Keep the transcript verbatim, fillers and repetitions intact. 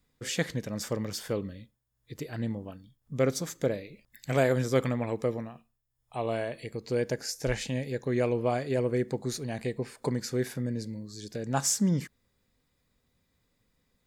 všechny Transformers filmy, i ty animovaný. Birds of Prey, ale já vím, že to jako nemohla úplně ona, ale jako to je tak strašně jako jalová, jalový pokus o nějaký jako komiksový feminismus, že to je na smích.